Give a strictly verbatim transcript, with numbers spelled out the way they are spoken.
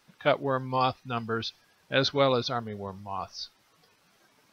cutworm moth numbers, as well as armyworm moths.